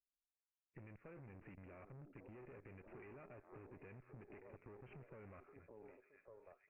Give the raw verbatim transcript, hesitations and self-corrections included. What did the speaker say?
In den folgenden sieben Jahren regierte er Venezuela als Präsident mit diktatorischen Vollmachten.